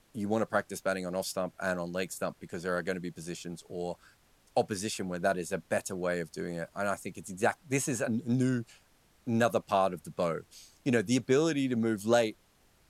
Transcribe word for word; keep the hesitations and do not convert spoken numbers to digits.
you want to practice batting on off stump and on leg stump, because there are going to be positions or opposition where that is a better way of doing it. And I think it's exact. This is a new, another part of the bow. You know, the ability to move late